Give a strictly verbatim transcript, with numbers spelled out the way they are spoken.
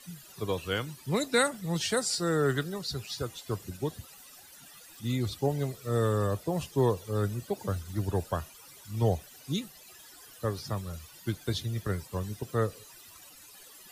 Продолжаем. Ну и да, вот сейчас э, вернемся в шестьдесят четвёртый год и вспомним э, о том, что э, не только Европа, но и та же самая, точнее неправильно сказал, не только